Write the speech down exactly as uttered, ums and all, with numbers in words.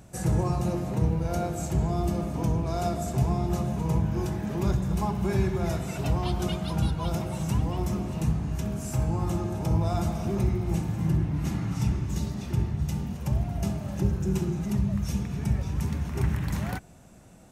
That's wonderful, that's wonderful, that's wonderful. Good luck to my baby. That's wonderful, that's wonderful, that's wonderful. I dream of you.